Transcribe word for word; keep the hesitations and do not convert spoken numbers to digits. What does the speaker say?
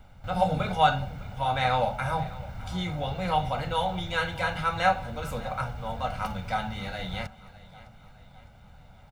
แล้วพอผมไม่ผ่อนพ่อแม่ก็บอกอ้าวพี่หวงไม่ยอมผ่อนให้น้องมีงานมีการทำแล้วผมก็เลยสนใจว่าอ้าวน้องก็ทำเหมือนกันนี่อะไรอย่างเงี้ย